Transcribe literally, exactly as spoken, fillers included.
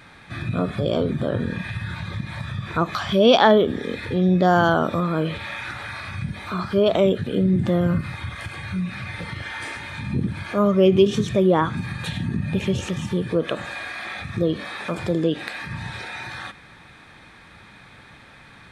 Okay, I've done. Okay, I in the okay. Okay, I in the. Okay, this is the yacht. This is the secret of lake of the lake.